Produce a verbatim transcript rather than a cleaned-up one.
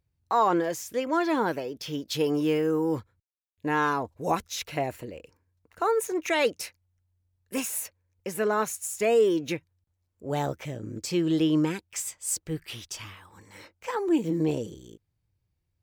Honestly, what are they teaching you? Now, watch carefully. Concentrate. This is the last stage. Welcome to Limax Spooky Town. Come with me.